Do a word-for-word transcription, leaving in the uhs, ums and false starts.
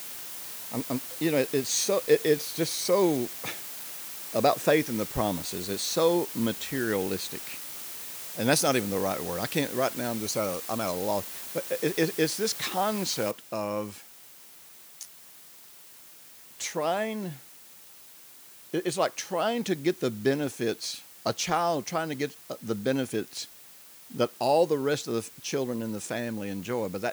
I'm, I'm, you know, it's so it, it's just so about faith and the promises. It's so materialistic, and that's not even the right word. I can't right now. I'm just out of, I'm out of loss. But it, it, it's this concept of trying. It's like trying to get the benefits. A child trying to get the benefits that all the rest of the children in the family enjoy, but that